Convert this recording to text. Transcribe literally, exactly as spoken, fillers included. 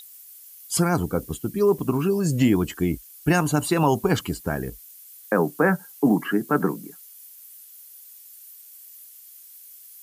Сразу как поступила, подружилась с девочкой. Прям совсем ЛПшки стали. ЛП — лучшие подруги.